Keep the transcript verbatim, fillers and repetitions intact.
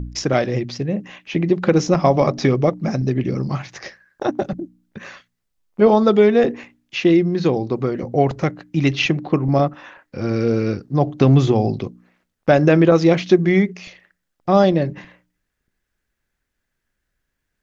sırayla hepsini. Şimdi gidip karısına hava atıyor. Bak ben de biliyorum artık. Ve onunla böyle şeyimiz oldu. Böyle ortak iletişim kurma e, noktamız oldu. Benden biraz yaşça büyük. Aynen.